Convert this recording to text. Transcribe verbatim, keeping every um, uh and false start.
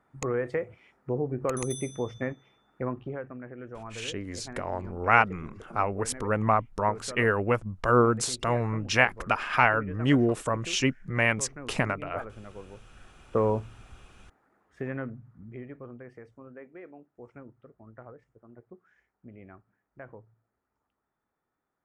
রয়েছে বহু বিকল্প ভিত্তিক প্রশ্নের এবং কিভাবে তোমরা সেগুলো জমা দেবে। She's gone riding, I'll whisper in my Bronx ear, with Birdstone Jack, the hired mule from Sheepman's Canada. তো সেজন্য ভিডিওটি প্রথম থেকে শেষ পর্যন্ত দেখবে এবং প্রশ্নের উত্তর কোনটা হবে সেটা তোমরা একটু মিলিয়ে নাও। দেখো